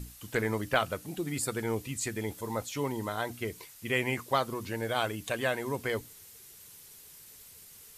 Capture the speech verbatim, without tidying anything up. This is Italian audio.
tutte le novità dal punto di vista delle notizie e delle informazioni, ma anche direi nel quadro generale italiano e europeo.